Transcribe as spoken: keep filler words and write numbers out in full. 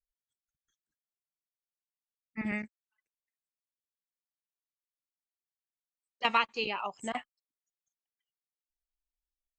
Mhm. Da wart ihr ja auch, ne?